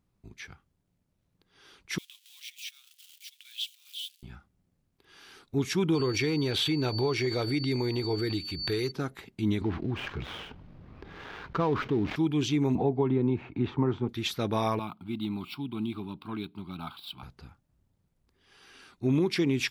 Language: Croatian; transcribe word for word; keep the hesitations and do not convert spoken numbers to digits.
Čudo Božića, čudo je spasenja. U čudu rođenja Sina Božjega vidimo i njegov veliki petak i njegov uskrs. Kao što u čudu zimom ogoljenih i smrznutih stabala vidimo čudo njihova proljetnog rahcvata. U mučeničkom